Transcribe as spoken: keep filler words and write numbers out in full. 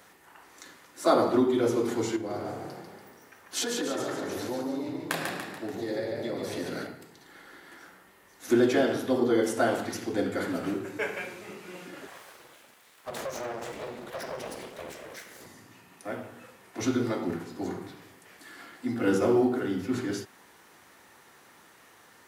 Sara drugi raz otworzyła. Trzeci raz ktoś dzwoni. Mówię, nie otwieraj. Wyleciałem znowu, tak jak stałem w tych spodenkach na dół. Otworzyłem i ktoś chodzi z tak? Poszedłem na górę, z powrotem. Impreza u Ukraińców jest